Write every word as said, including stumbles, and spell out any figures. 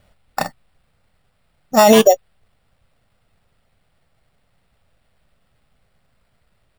عنيدة.